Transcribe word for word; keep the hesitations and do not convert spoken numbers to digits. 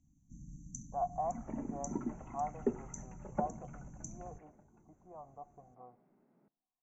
The X gel is hard and brittle, like a interior is sticky on the fingers.